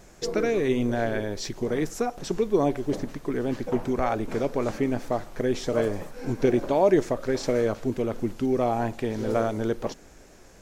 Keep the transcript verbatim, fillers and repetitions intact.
In sicurezza e soprattutto anche questi piccoli eventi culturali che dopo alla fine fa crescere un territorio, fa crescere appunto la cultura anche nella, nelle persone.